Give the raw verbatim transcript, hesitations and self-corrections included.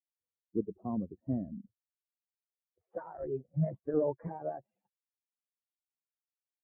with the palm of his hand. "Sorry, Mister Okada.